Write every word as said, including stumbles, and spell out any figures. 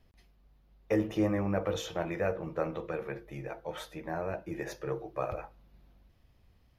Él tiene una personalidad un tanto pervertida, obstinada y despreocupada.